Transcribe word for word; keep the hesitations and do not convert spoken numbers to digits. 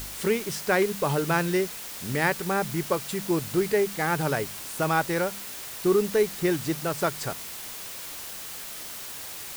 Freestyle पहलवानले म्याटमा विपक्षीको दुईटै काँधलाई समातेर तुरुन्तै खेल जित्न सक्छ।